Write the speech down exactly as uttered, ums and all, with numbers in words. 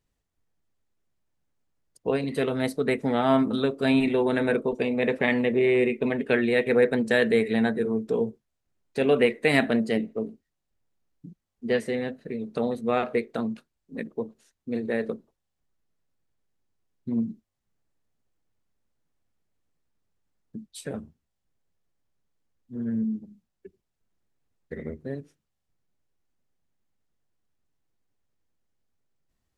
कोई नहीं, चलो मैं इसको देखूंगा। हाँ, मतलब कई लोगों ने मेरे को, कहीं मेरे फ्रेंड ने भी रिकमेंड कर लिया कि भाई पंचायत देख लेना जरूर। तो चलो देखते हैं पंचायत को। जैसे ही मैं फ्री होता हूँ इस बार देखता हूँ, मेरे को मिल जाए तो। हम्म। अच्छा। हम्म। चलो फिर।